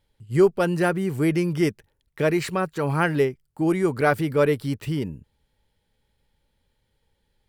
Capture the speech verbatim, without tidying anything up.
यो पन्जाबी वेडिङ गीत करिश्मा चव्हाणले कोरियोग्राफी गरेकी थिइन्।